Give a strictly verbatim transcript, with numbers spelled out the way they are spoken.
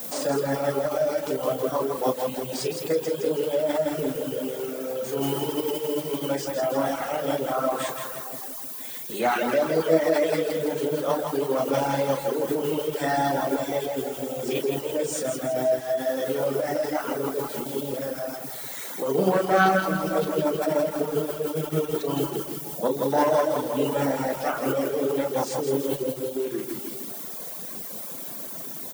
السماوات والأرض في ستة أيام ثم استوى على العرش يعلم ما يلج في الأرض وما يخرج منها وما ينزل من السماء وما يعرج فيها وهو معكم أينما كنتم والله بما تعملون بصير.